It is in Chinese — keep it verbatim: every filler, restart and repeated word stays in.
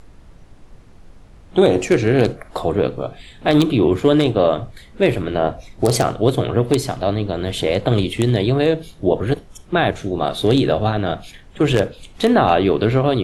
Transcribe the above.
对，确实是口水歌。哎，你比如说那个，为什么呢？我想，我总是会想到那个那谁邓丽君呢，因为我不是卖书嘛，所以的话呢，就是真的啊，有的时候你